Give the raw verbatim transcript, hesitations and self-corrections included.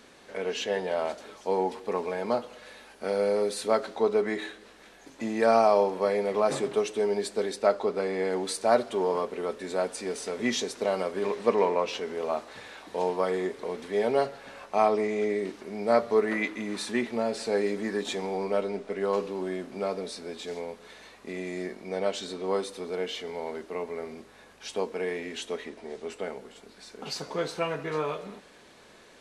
rešenja ovog problema. Svakako da bih i ja ovaj, naglasio to što je ministar istakao da je u startu ova privatizacija sa više strana vrlo loše bila ovaj, odvijena, ali napori i svih nas, i vidjet ćemo u narednom periodu i nadam se da ćemo i na naše zadovoljstvo da rešimo ovaj problem što pre i što hitnije. Postoje mogućnost da se reši. A sa koje strane bila